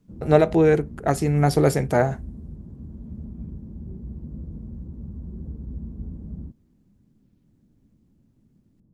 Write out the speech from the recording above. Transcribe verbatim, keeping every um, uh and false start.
No la pude ver así en una sola sentada.